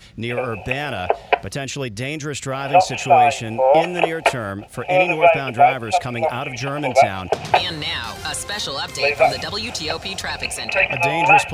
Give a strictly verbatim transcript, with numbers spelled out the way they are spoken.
near Urbana. Potentially dangerous driving situation in the near term for any northbound drivers coming out of Germantown. And now, a special update from the W T O P Traffic Center. A dangerous